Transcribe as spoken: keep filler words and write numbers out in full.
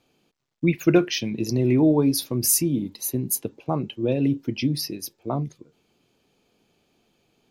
Reproduction is nearly always from seed since the plant rarely produces plantlet.